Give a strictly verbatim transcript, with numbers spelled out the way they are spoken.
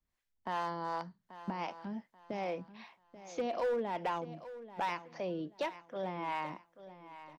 À, bạc hả? Đây, xê u là đồng, bạc thì chắc là